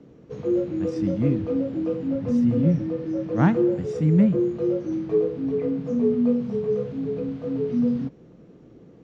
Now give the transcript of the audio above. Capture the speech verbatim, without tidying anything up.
I see you. I see you. Right? I see me.